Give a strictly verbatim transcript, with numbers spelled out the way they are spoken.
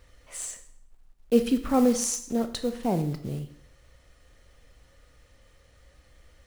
If you promise not to offend me.